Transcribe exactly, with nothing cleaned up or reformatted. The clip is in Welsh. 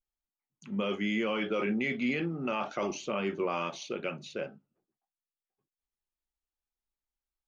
Mae fi oedd yr unig un na chawsai flas y gansen.